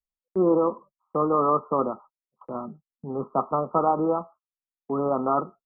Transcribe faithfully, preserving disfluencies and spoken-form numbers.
pero solo dos horas. O sea, en esta franja horaria puede andar